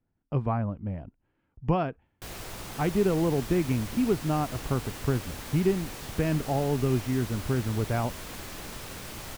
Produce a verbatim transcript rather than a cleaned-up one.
a violent man. But I did a little digging. He was not a perfect prisoner. He didn't spend all of those years in prison without